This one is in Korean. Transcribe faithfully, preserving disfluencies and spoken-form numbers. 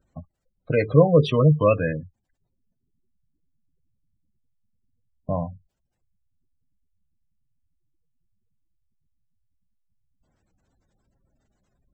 어, 그래, 그런 거 지원해줘야 돼. 어,